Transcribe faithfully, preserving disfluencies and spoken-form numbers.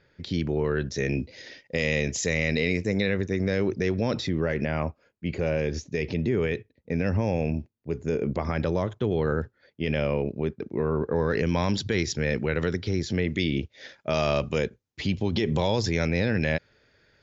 keyboards and and saying anything and everything that they want to right now because they can do it in their home with the behind a locked door, you know, with or or in mom's basement, whatever the case may be. Uh, but people get ballsy on the internet